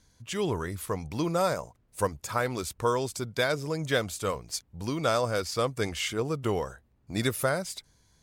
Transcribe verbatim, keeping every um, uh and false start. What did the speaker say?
Jewelry from Blue Nile. From timeless pearls to dazzling gemstones, Blue Nile has something she'll adore. Need it fast?